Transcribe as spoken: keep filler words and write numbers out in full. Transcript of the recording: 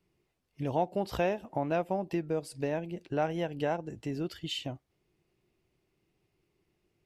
Ils rencontrèrent en avant d'Ebersberg l'arrière-garde des Autrichiens.